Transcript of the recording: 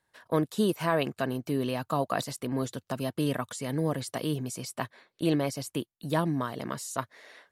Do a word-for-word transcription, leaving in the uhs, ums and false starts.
On Keith Haringtonin tyyliä kaukaisesti muistuttavia piirroksia nuorista ihmisistä, ilmeisesti jammailemassa,